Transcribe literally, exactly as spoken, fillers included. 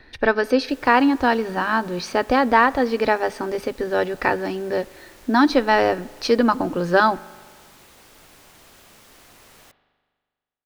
Para vocês ficarem atualizados, se até a data de gravação desse episódio o caso ainda não tiver tido uma conclusão,